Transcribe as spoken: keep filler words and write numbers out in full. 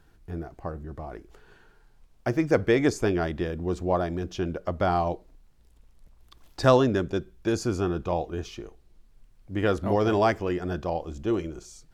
in that part of your body. I think the biggest thing I did was what I mentioned about telling them that this is an adult issue, because more okay. than likely an adult is doing this.